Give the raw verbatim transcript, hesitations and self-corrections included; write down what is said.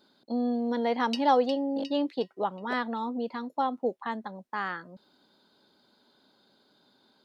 อืม มันเลยทำให้เรายิ่ง ยิ่งผิดหวังมากเนาะ มีทั้งความผูกพันต่าง ๆ